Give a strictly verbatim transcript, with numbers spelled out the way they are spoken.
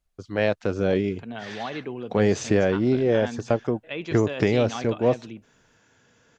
as metas aí, entrepreneur, why did all of those conhecer things aí. happen? É, você And sabe que eu, que age of eu tenho, thirteen, I assim, eu got gosto. heavily